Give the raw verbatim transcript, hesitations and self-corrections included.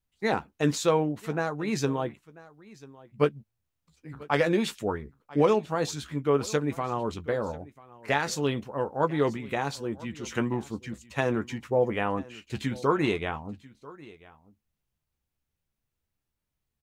Yeah. And so for that reason, like, for that reason, like, but I got news for you. Oil prices can go to seventy-five dollars a barrel. Gasoline or R B O B gasoline futures can move from two ten or two twelve a gallon to two thirty a gallon.